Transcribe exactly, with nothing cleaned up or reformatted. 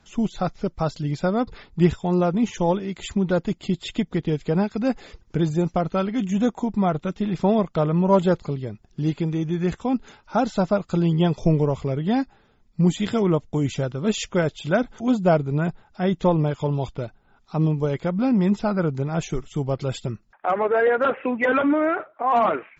suv sathi pastligi sabab dehqonlarning shol ekish muddati kechikib ketayotgani haqida Prezident portaliga juda ko'p marta telefon orqali murojaat qilgan. Lekin deydi dehqon, har safar qilingan qo'ng'iroqlarga musiqa ulab qo'yishadi va shikoyatchilar o'z dardini aytolmay qolmoqda. Aminboy aka bilan men Sadriddin Ashur suhbatlashdim. Amudaryoda suv kelimi oz.